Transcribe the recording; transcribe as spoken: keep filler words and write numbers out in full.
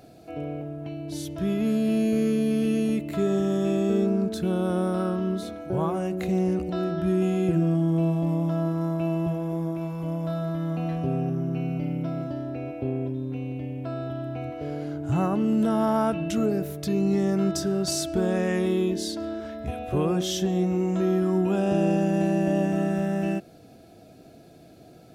Speaking terms, why can't we be on? I'm not drifting into space, you're pushing me away.